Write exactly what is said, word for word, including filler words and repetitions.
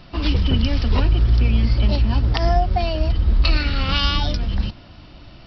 Two years of work experience in travel. Open.